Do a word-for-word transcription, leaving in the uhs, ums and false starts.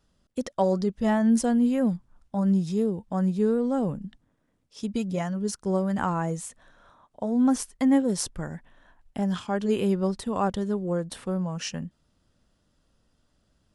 It all depends on you, on you, on you alone, he began with glowing eyes, almost in a whisper, and hardly able to utter the words for emotion.